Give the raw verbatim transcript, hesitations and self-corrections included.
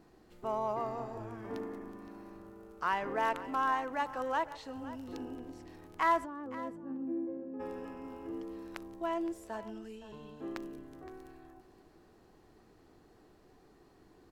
For I rack my recollections as I listened, when suddenly